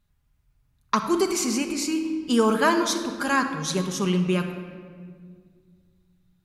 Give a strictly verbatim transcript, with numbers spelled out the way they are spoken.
Ακούτε τη συζήτηση «Η οργάνωση του κράτους για τους Ολυμπιακούς».